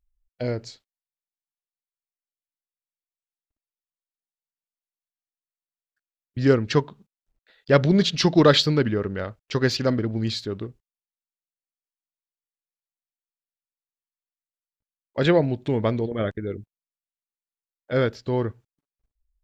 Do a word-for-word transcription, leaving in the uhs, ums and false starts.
Evet. Biliyorum çok ya, bunun için çok uğraştığını da biliyorum ya. Çok eskiden beri bunu istiyordu. Acaba mutlu mu? Ben de onu merak ediyorum. Evet, doğru.